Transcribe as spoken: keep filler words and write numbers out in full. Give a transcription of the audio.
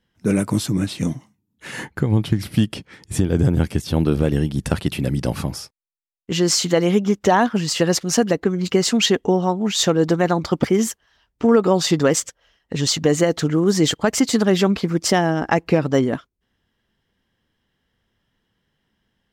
de la consommation. Comment tu expliques ? C'est la dernière question de Valérie Guittard, qui est une amie d'enfance. Je suis Valérie Guittard, je suis responsable de la communication chez Orange sur le domaine entreprise pour le Grand Sud-Ouest. Je suis basée à Toulouse et je crois que c'est une région qui vous tient à cœur d'ailleurs.